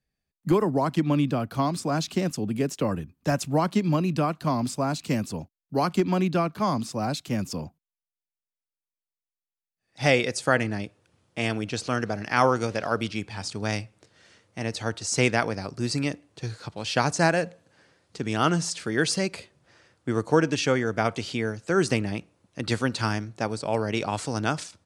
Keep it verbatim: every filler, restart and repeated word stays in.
Go to rocketmoney.com slash cancel to get started. That's rocketmoney.com slash cancel. rocketmoney.com slash cancel. Hey, it's Friday night, and we just learned about an hour ago that R B G passed away. And it's hard to say that without losing it. Took a couple of shots at it. To be honest, for your sake, we recorded the show you're about to hear Thursday night, a different time that was already awful enough.